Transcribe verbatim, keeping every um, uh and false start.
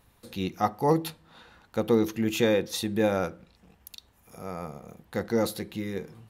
аккорд, который включает в себя как раз таки